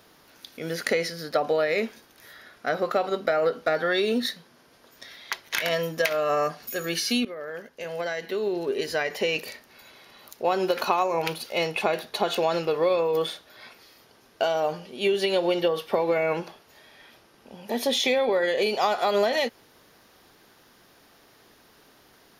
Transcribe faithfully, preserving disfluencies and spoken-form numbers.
In this case, it's a double A. I hook up the batteries and uh, the receiver, and what I do is I take one of the columns and try to touch one of the rows uh, using a Windows program. That's a shareware. In, on, on Linux,